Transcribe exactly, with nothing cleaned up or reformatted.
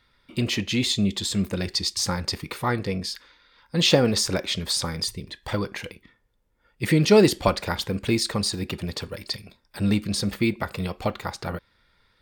introducing you to some of the latest scientific findings, and sharing a selection of science-themed poetry. If you enjoy this podcast, then please consider giving it a rating and leaving some feedback in your podcast directory.